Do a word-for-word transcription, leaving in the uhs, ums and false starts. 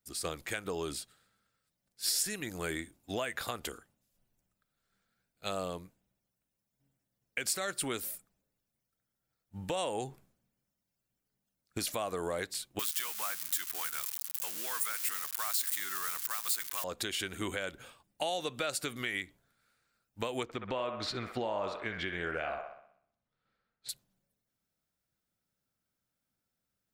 the son. Kendall is seemingly like Hunter. Um, it starts with Bo, his father writes, was Joe Biden two point oh. A war veteran, a prosecutor, and a promising politician who had all the best of me, but with the bugs and flaws engineered out.